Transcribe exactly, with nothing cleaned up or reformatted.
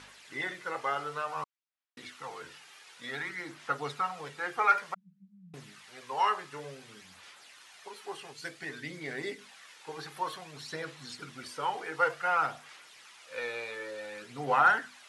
E ele trabalha na Amazônia hoje. E ele está gostando muito. Ele fala que vai um enorme de um, como se fosse um Zeppelin aí, como se fosse um centro de distribuição. Ele vai ficar é, no ar